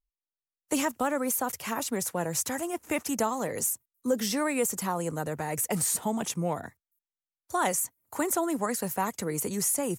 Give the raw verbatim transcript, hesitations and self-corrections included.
They have buttery soft cashmere sweaters starting at fifty dollars, luxurious Italian leather bags, and so much more. Plus, Quince only works with factories that use safe,